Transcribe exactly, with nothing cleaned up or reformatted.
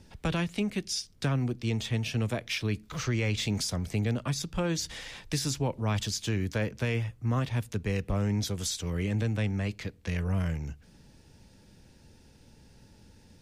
But I think it's done with the intention of actually creating something. And I suppose this is what writers do. They they might have the bare bones of a story and then they make it their own.